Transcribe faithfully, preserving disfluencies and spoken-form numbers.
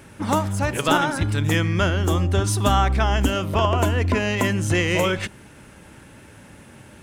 Wir waren im siebten Himmel und es war keine Wolke in See. Wolke.